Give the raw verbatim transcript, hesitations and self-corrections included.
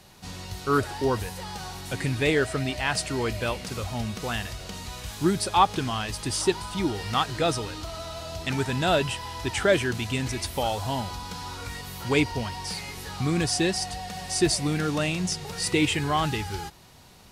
Earth orbit, a conveyor from the asteroid belt to the home planet. Routes optimized to sip fuel, not guzzle it. And with a nudge, the treasure begins its fall home. Waypoints, moon assist, cislunar lanes, station rendezvous.